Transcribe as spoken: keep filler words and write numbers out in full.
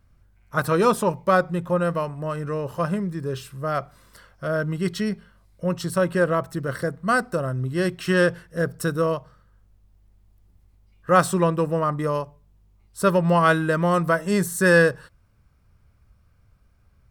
عطایا صحبت میکنه و ما این رو خواهیم دیدش و میگه چی؟ اون چیزهایی که ربطی به خدمت دارن. میگه که ابتدا رسولان، دوم انبیا، سوم معلمان و این سه